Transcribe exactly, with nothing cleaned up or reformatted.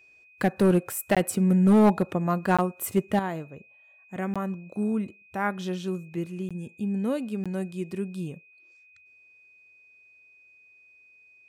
который, кстати, много помогал Цветаевой. Роман Гуль также жил в Берлине и многие-многие другие.